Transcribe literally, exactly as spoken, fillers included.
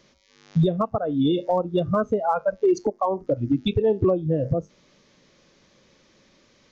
यहाँ पर आइए और यहाँ से आकर के इसको काउंट कर लीजिए कितने एम्प्लॉई हैं। बस